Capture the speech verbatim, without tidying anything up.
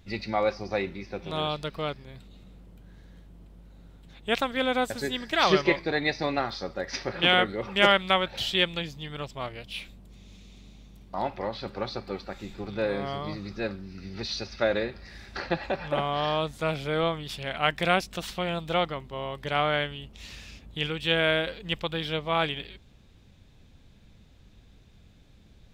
dzieci małe są zajebiste, to No, wiesz. dokładnie. Ja tam wiele razy znaczy, z nim grałem. Wszystkie, bo... które nie są nasze, tak swoją miałem, drogą. Miałem nawet przyjemność z nim rozmawiać. No proszę, proszę, to już taki kurde, no. widzę wyższe sfery. No, zdarzyło mi się, a grać to swoją drogą, bo grałem i, i ludzie nie podejrzewali.